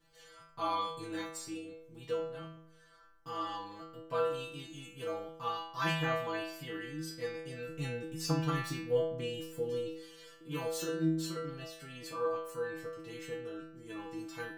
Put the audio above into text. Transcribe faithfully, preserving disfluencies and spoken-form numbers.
uh, in that scene. We don't know. Um, but, you know, uh, I have my theories, and, and, and sometimes it won't be fully, you know, certain certain mysteries are up for interpretation. The, you know, the entire